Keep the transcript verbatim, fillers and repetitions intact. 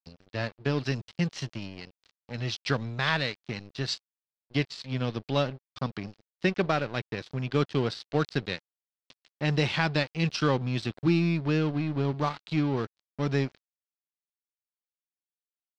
that builds intensity and, and is dramatic and just gets, you know, the blood pumping. Think about it like this. When you go to a sports event and they have that intro music, we will, we will rock you, or, or they,